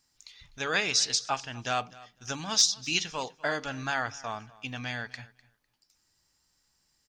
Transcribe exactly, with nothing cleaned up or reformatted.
The race is often dubbed "the most beautiful urban marathon in America".